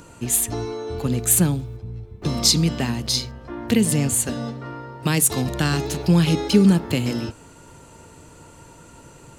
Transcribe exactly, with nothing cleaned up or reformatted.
Conexão, intimidade, presença, mais contato com arrepio na pele.